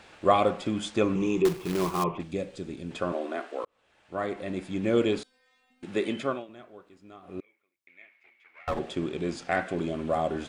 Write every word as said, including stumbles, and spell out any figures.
Router two still needed to know how to get to the internal network, right? And if you notice, the internal network is not locally connected to router two. It is actually on routers